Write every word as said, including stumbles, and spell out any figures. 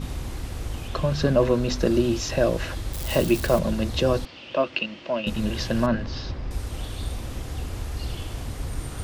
Concern over Mister Lee's health had become a major talking point in recent months.